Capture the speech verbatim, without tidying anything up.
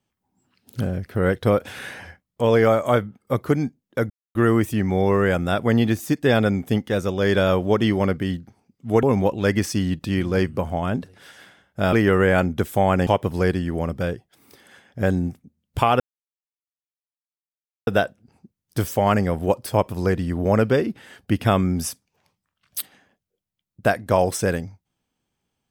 Yeah, correct. I, Ollie, I, I, I couldn't agree with you more around that. When you just sit down and think as a leader, what do you want to be, what and what legacy do you leave behind? Uh, around defining the type of leader you want to be. And part of that defining of what type of leader you want to be becomes that goal setting.